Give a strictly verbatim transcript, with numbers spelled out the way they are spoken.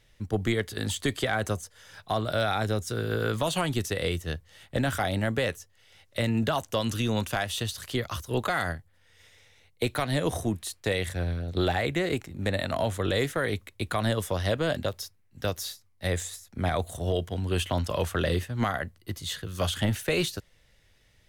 Je probeert een stukje uit dat, uh, uit dat uh, washandje te eten. En dan ga je naar bed. En dat dan driehonderdvijfenzestig keer achter elkaar. Ik kan heel goed tegen lijden. Ik ben een overlever. Ik, ik kan heel veel hebben. En dat, dat heeft mij ook geholpen om Rusland te overleven. Maar het, is, het was geen feest.